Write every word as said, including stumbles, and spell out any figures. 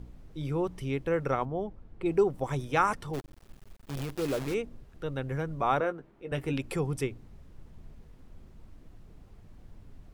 इहो थिएटर ड्रामो केॾो वाहियात हो। इएं पियो लॻे त नंढड़नि ॿारनि इन खे लिखियो हुजे।